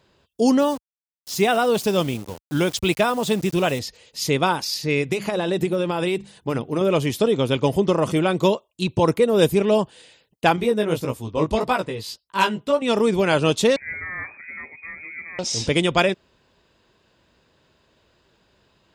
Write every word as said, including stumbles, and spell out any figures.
Uno se ha dado este domingo. Lo explicábamos en titulares. Se va, se deja el Atlético de Madrid, bueno, uno de los históricos del conjunto rojiblanco y, por qué no decirlo, también de nuestro fútbol. Por partes, Antonio Ruiz, buenas noches. Un pequeño paréntesis.